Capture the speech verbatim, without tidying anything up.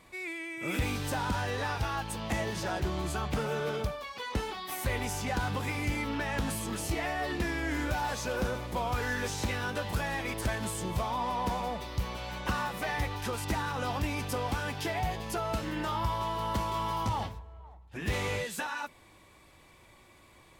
Rita la rate, elle jalouse un peu. Félicia brille même sous le ciel nuageux. Paul le chien de prairie traîne souvent avec Oscar l'ornithorynque étonnant. Les